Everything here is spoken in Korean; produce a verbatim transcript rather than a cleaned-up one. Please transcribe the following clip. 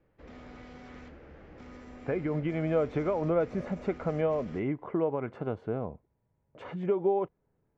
백용기님은요, 제가 오늘 아침 산책하며 네잎클로버를 찾았어요. 찾으려고